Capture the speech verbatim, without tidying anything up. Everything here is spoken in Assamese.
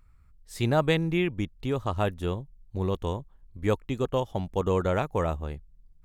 চীনা বেণ্ডীৰ বিত্তীয় সাহায্য মূলতঃ ব্যক্তিগত সম্পদৰ দ্বাৰা কৰা হয়।